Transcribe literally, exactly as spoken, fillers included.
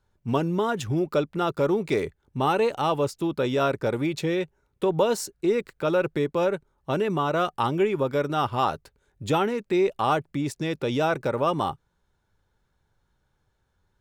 મનમાં જ હું કલ્પના કરું કે, મારે આ વસ્તુ તૈયાર કરવી છે, તો બસ એક કલર પેપર, અને મારા આંગળી વગરના હાથ, જાણે તે આર્ટ પીસને તૈયાર કરવામાં